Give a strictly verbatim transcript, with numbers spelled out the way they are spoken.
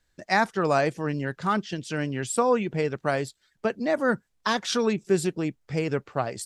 afterlife or in your conscience or in your soul, you pay the price, but never actually physically pay the price.